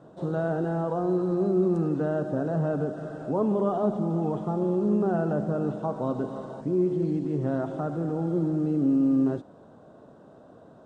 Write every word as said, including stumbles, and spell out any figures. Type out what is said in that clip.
يصلى نارا ذات لهب وامرأته حمالة الحطب في جيدها حبل من مسد